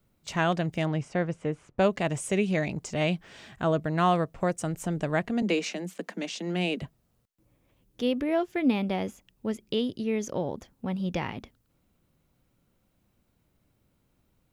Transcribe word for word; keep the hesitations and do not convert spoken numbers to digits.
Child and Family Services spoke at a city hearing today. Ella Bernal reports on some of the recommendations the commission made. Gabriel Fernandez was eight years old when he died.